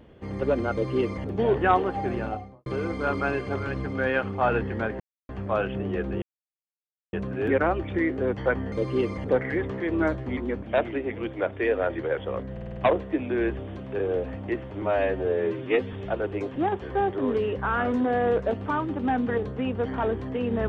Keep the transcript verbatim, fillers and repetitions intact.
Ben neredeyim? Bu yanlış bir yanıttır ve mən hesab edirəm ki, müəyyən xarici mərkəz sifarişini yerinə getirir. Иранцы, так сказать, торжественно и herzliche Grüße nach Teheran, lieber Herr Scholz. Ausgelöst uh, ist meine jetzt allerdings... Yes, certainly. I'm a, a founder member of Viva Palestina.